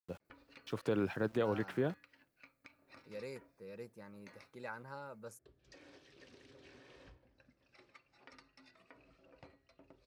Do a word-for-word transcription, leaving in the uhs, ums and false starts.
ده. شفت الحاجات دي او ليك آه فيها؟ يا ريت يا ريت يعني تحكي لي عنها بس.